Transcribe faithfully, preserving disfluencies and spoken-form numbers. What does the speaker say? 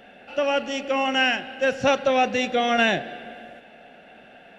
सत्यवादी कौन है ते सत्यवादी कौन है।